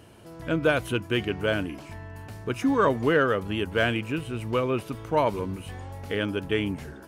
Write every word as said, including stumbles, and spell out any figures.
and that's a big advantage. But you are aware of the advantages as well as the problems and the dangers.